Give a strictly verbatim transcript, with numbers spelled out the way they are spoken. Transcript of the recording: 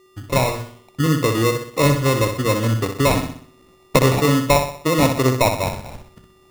El traje interior es relativamente plano. Presenta una cresta baja.